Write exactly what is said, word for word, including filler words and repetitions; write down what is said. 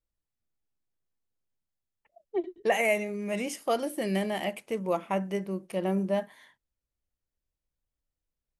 لا يعني ماليش خالص ان انا اكتب واحدد والكلام ده.